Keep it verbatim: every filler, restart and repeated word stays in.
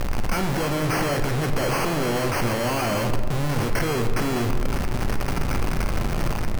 I'm getting so I can hit that finger once in a while. Mm, the curve too.